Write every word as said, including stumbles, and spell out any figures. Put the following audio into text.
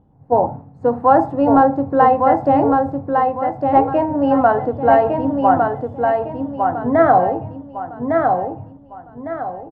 four. So first we multiply the ten, multiply the ten, second we multiply the one, multiply the one. Now, now, now.